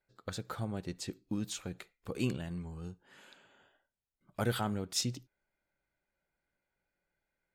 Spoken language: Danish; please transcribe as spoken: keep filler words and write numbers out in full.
og så kommer det til udtryk på en eller anden måde. Og det ramler jo tit